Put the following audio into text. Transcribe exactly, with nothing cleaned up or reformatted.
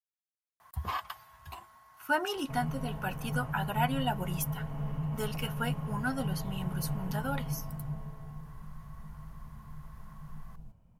Fue militante del Partido Agrario Laborista, del que fue uno de los miembros fundadores.